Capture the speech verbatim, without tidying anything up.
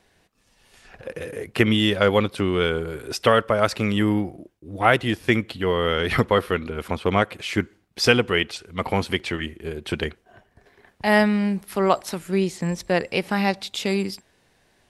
Uh, Camille, I wanted to uh, start by asking you, why do you think your your boyfriend, uh, François Marc, should celebrate Macron's victory uh, today? Um, for lots of reasons, but if I have to choose